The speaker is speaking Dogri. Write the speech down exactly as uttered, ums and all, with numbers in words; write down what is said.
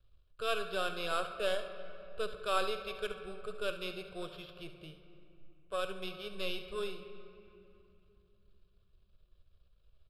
घर जाने आस्तै तत्काली टिकट बुक करने दी कोशश कीती पर मिगी नेईं थ्होई।